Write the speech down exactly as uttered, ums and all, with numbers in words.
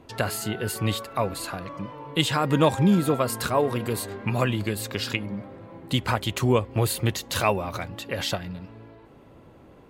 dass sie es nicht aushalten. Ich habe noch nie so was Trauriges, Molliges geschrieben. Die Partitur muss mit Trauerrand erscheinen.